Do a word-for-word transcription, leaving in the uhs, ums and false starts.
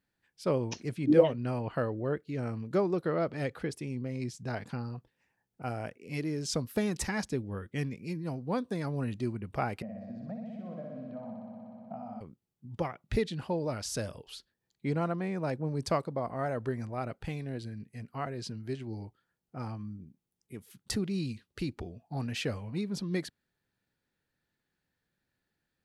So if you don't yeah. know her work, um, go look her up at Christine Mays dot com. Uh, it is some fantastic work. And, you know, one thing I wanted to do with the podcast is make sure that we don't uh, pigeonhole ourselves. You know what I mean? Like when we talk about art, I bring a lot of painters and, and artists and visual um, if two D people on the show, even some mixed